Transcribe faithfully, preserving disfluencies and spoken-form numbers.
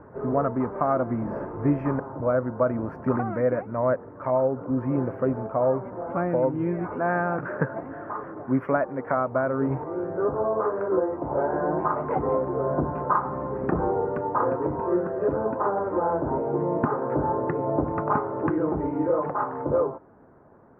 We want to be a part of his vision while everybody was still in bed at night, cold. We was here in the freezing cold. Playing the music loud. We flattened the car battery. We don't need